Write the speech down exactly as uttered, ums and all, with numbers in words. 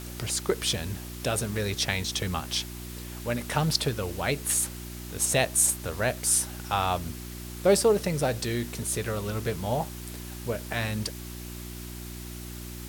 prescription doesn't really change too much. When it comes to the weights, the sets, the reps, um, those sort of things I do consider a little bit more, and